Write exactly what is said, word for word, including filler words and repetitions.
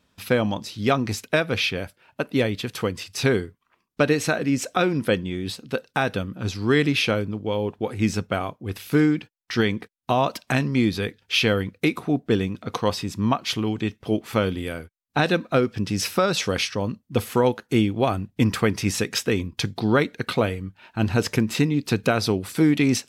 Fairmont's youngest ever chef at the age of twenty-two. But it's at his own venues that Adam has really shown the world what he's about, with food, drink, art and music sharing equal billing across his much-lauded portfolio. Adam opened his first restaurant, The Frog E one, in twenty sixteen to great acclaim and has continued to dazzle foodies